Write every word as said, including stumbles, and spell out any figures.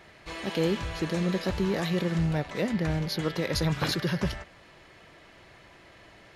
Oke, sudah mendekati akhir map ya dan seperti S M A sudah